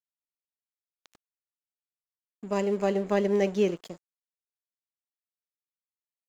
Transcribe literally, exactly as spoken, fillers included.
Валим валим валим на гелике.